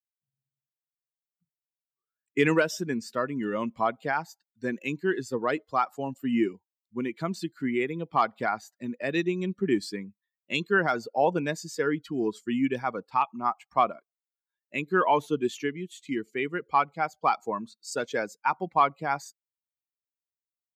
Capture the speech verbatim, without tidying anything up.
Interested in starting your own podcast? Then Anchor is the right platform for you. When it comes to creating a podcast and editing and producing, Anchor has all the necessary tools for you to have a top-notch product. Anchor also distributes to your favorite podcast platforms such as Apple Podcasts,